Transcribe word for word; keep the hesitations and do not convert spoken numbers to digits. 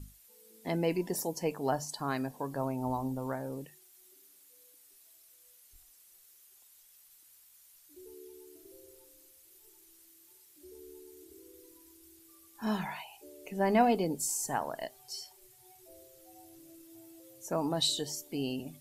And maybe this will take less time if we're going along the road. Alright, because I know I didn't sell it. So it must just be